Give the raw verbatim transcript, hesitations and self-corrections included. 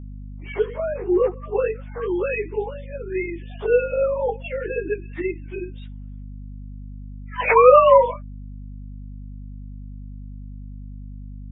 If I look like for labeling of these uh, alternative pieces. Well,